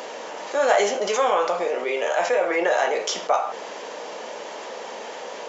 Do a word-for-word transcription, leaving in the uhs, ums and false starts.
No, like it's different from talking to Raynerd. I feel like Raynerd I need to keep up.